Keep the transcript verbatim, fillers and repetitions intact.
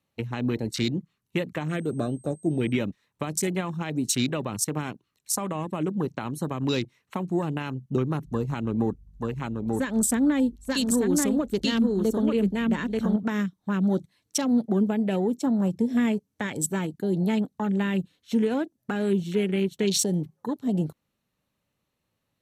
hai mươi tháng chín, hiện cả hai đội bóng có cùng mười điểm và chia nhau hai vị trí đầu bảng xếp hạng. Sau đó vào lúc mười tám giờ ba mươi, Phong Phú Hà Nam đối mặt với Hà Nội một với Hà Nội một. Rạng sáng nay, kỳ thủ số một Việt Nam Lê Quang Liêm đã thắng ba hòa một trong bốn ván đấu trong ngày thứ hai tại giải cờ nhanh online Julius Baer Generation Cup hai nghìn không trăm